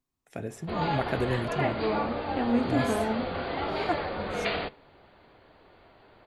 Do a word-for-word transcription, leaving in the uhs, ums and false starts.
Parece bom, macadâmia é muito É bom. bom, é muito Nossa. bom.